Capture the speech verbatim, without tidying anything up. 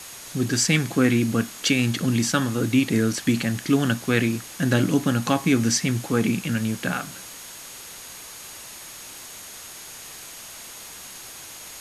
With the same query but change only some of the details, we can clone a query and that'll open a copy of the same query in a new tab.